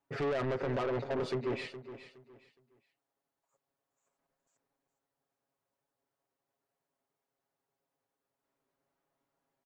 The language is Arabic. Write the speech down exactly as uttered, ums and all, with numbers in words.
في عامة بعد ما تخلص الجيش؟